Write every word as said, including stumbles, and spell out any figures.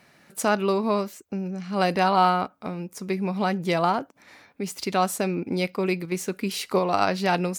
Docela dlouho hledala, co bych mohla dělat. Vystřídala jsem několik vysokých škol a žádnou